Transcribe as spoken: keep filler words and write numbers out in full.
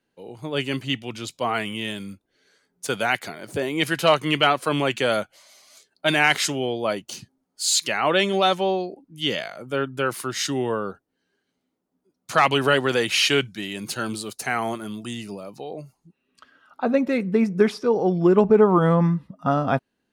like and people just buying in to that kind of thing. If you're talking about from like a an actual like scouting level, yeah, they're they're for sure probably right where they should be in terms of talent and league level. I think they, they there's still a little bit of room. Uh, I